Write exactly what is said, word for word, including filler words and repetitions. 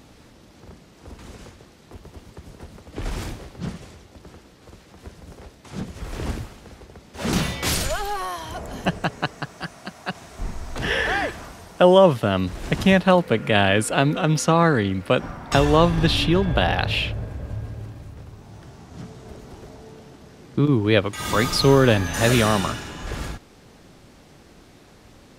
I love them. I can't help it, guys. I'm I'm sorry, but I love the shield bash. Ooh, we have a greatsword and heavy armor.